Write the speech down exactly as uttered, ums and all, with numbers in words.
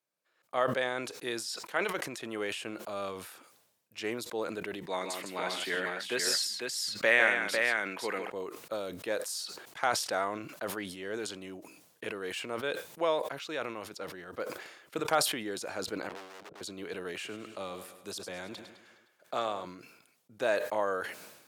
Our band is kind of a continuation of James Bullitt and the Dirty Blondes from last year. Last this year. this band, band, quote unquote, uh, gets passed down every year. There's a new iteration of it. Well, actually, I don't know if it's every year, but for the past few years, it has been every year. There's a new iteration of this band um, that are